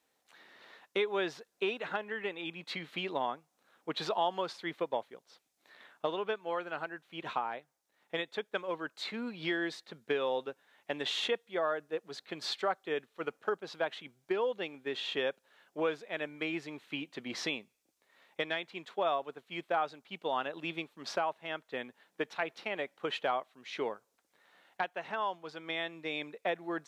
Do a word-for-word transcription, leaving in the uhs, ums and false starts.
It was eight hundred eighty-two feet long, which is almost three football fields, a little bit more than one hundred feet high, and it took them over two years to build, and the shipyard that was constructed for the purpose of actually building this ship was an amazing feat to be seen. In nineteen twelve, with a few thousand people on it, leaving from Southampton, the Titanic pushed out from shore. At the helm was a man named Edward